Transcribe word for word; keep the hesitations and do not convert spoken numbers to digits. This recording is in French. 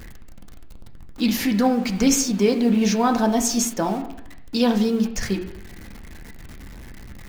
Il fut donc décidé de lui joindre un assistant, Irving Tripp.